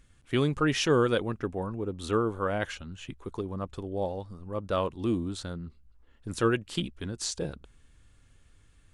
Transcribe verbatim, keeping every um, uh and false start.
Feeling pretty sure that Winterbourne would observe her action, she quickly went up to the wall and rubbed out lose and inserted keep in its stead.